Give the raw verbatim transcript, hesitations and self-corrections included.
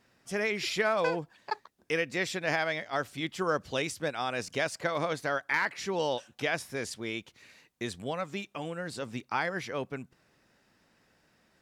Today's show, in addition to having our future replacement on as guest co-host, our actual guest this week is one of the owners of the Irish Open.